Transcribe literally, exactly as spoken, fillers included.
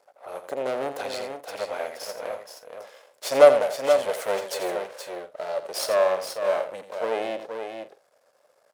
어, 끝나면 다시 들어봐야겠어요. 지난날, she's referring to uh, the song that we played